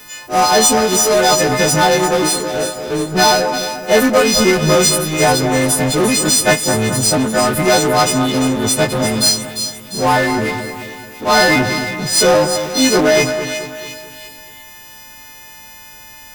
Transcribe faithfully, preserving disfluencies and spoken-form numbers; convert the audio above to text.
I should have said I think that's how it was. Everybody here most of the other ways, and at least respect them. And some of y'all, if you guys are watching me, respect me. Why are you? Why are you? So, either way.